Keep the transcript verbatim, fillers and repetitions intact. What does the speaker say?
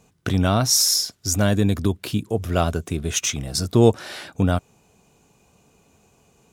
pri nas znajde nekdo, ki obvlada te veščine. Zato v